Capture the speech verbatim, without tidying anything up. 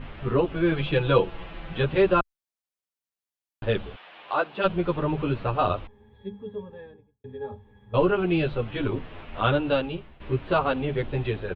Ropeway విషయంలో జథేదార్ సాహెబ్ ఆధ్యాత్మిక ప్రముఖులు సహా సిక్కు సముదాయానికి చెందిన గౌరవనీయ సభ్యులు ఆనందాన్ని ఉత్సాహాన్ని వ్యక్తం చేశారు.